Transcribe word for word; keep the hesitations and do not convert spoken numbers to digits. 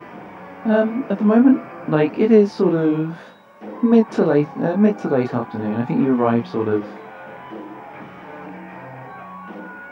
Um, at the moment, like, it is sort of mid to late, uh, mid to late afternoon. I think you arrived sort of